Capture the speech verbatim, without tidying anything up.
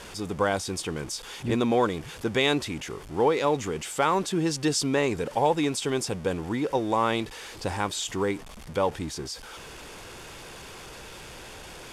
of the brass instruments. In the morning, the band teacher, Roy Eldridge, found to his dismay that all the instruments had been realigned to have straight bell pieces.